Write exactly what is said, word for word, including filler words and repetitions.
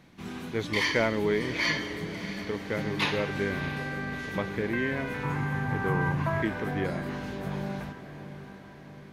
desbloccare o esce, troccare un lugar de batteria e do filtro di aria.